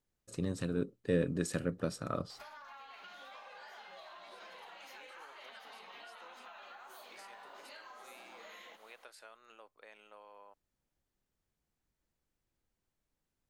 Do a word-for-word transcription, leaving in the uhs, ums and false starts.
tienen ser de, de- de ser reemplazados. Sí, sí, la verdad es que son listos y siento que está muy, muy atrasado en lo, en lo